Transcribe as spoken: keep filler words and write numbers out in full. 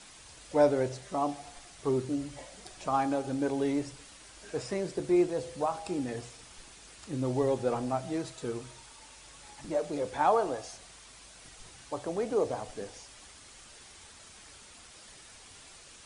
whether it's Trump, Putin, China, the Middle East, there seems to be this rockiness in the world that I'm not used to, yet we are powerless. What can we do about this?